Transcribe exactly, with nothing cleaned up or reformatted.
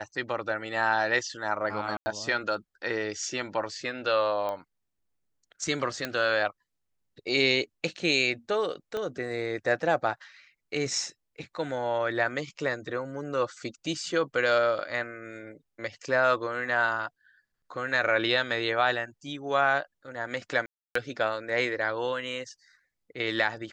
La estoy por terminar, es una Ah, recomendación bueno. tot- eh, cien por ciento, cien por ciento de ver. Eh, es que todo, todo te, te atrapa. Es, es como la mezcla entre un mundo ficticio, pero en, mezclado con una, con una realidad medieval antigua, una mezcla mitológica donde hay dragones, eh, las